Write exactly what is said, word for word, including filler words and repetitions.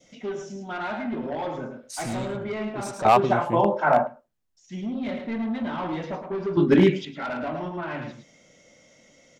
assim, maravilhosa. Sim, aquela ambientação do Japão, cara, sim, é fenomenal. E essa coisa do drift, cara, dá uma magia